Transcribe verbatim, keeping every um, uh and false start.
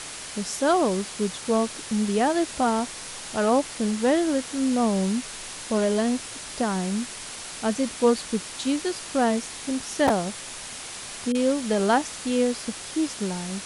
The souls which walk in the other path are often very little known for a length of time, as it was with Jesus Christ Himself, till the last years of His life.